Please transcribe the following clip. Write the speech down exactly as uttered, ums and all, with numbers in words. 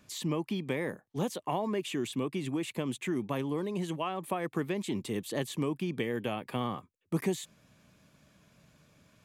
Smokey Bear. Let's all make sure Smokey's wish comes true by learning his wildfire prevention tips at smokey bear dot com. Because